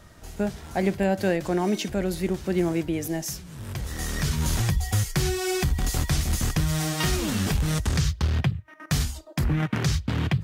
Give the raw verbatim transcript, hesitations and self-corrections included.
agli operatori economici per lo sviluppo di nuovi business.